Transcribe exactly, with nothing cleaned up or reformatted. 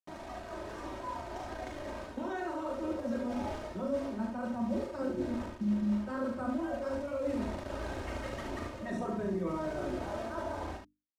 Tartamudo, tartamudo, me sorprendió la verdad.